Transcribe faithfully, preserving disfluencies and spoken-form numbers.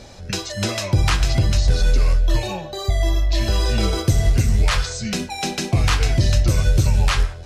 Beats now, Genesis dot com.